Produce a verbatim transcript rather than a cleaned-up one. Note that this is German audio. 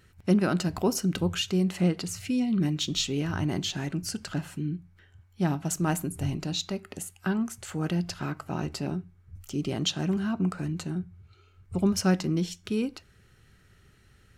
Wenn wir unter großem Druck stehen, fällt es vielen Menschen schwer, eine Entscheidung zu treffen. Ja, was meistens dahinter steckt, ist Angst vor der Tragweite, die die Entscheidung haben könnte. Worum es heute nicht geht,